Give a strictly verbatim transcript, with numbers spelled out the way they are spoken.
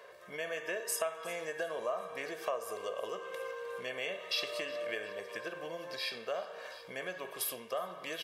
Memede sarkmaya neden olan veri fazlalığı alıp memeye şekil verilmektedir. Bunun dışında meme dokusundan bir